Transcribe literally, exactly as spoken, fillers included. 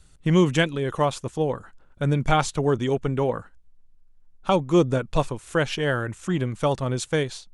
He moved gently across the floor, and then passed toward the open door. How good that puff of fresh air and freedom felt on his face!